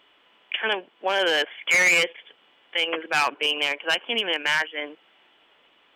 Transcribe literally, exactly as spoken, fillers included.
kind of one of the scariest things about being there, because I can't even imagine